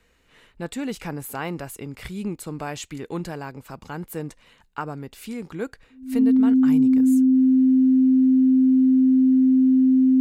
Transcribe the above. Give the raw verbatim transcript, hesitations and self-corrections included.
Natürlich kann es sein, dass in Kriegen zum Beispiel Unterlagen verbrannt sind, aber mit viel Glück findet man einiges.